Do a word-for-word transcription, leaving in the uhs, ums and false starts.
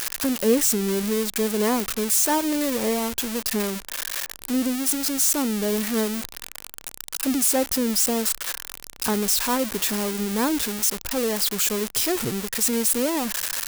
An A C man who was driven out went saddling away after the town, leading his little son by the hand. And he said to himself, I must hide the child in the mountains, or Peleus will surely kill him because he is the heir,